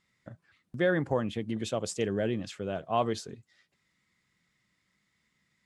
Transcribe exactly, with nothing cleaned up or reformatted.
Very important to give yourself a state of readiness for that, obviously.